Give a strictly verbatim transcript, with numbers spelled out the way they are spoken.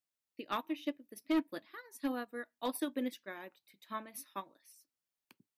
The authorship of this pamphlet has, however, also been ascribed to Thomas Hollis.